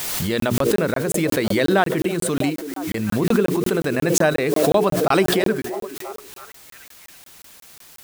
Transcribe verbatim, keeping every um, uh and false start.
என்னை பத்தின ரகசியத்தை எல்லார்கிட்டையும் சொல்லி என் முதுகுல குத்துனதை நினைச்சாலே கோபம் தலைக்கேறுது.